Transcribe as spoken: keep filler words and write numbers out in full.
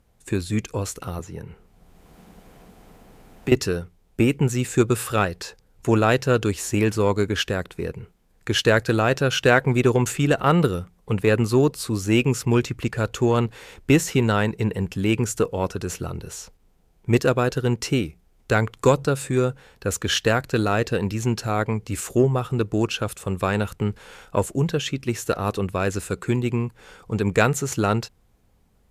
für Südostasien. Bitte beten Sie für Befreit, wo Leiter durch Seelsorge gestärkt werden. Gestärkte Leiter stärken wiederum viele andere und werden so zu Segensmultiplikatoren bis hinein in entlegenste Orte des Landes. Mitarbeiterin T. dankt Gott dafür, dass gestärkte Leiter in diesen Tagen die frohmachende Botschaft von Weihnachten auf unterschiedlichste Art und Weise verkündigen und im ganzen Land